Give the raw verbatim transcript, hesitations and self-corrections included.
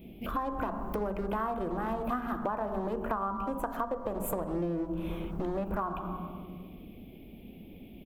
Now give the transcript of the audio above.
ค่อยปรับตัวดูได้หรือไม่ถ้าหากว่าเรายังไม่พร้อมที่จะเข้าไปเป็นส่วนหนึ่งยังไม่พร้อม